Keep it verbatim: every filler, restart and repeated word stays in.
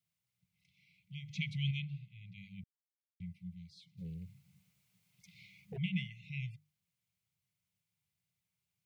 Luke chapter one then, and uh, from verse four. Many have